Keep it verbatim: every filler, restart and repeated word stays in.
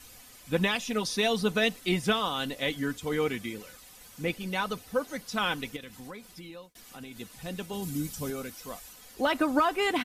The national sales event is on at your Toyota dealer, making now the perfect time to get a great deal on a dependable new Toyota truck. Like a rugged,